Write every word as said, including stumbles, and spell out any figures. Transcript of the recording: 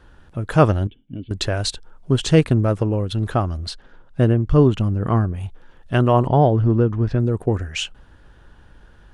A covenant, as a test, was taken by the lords and commons, and imposed on their army, and on all who lived within their quarters.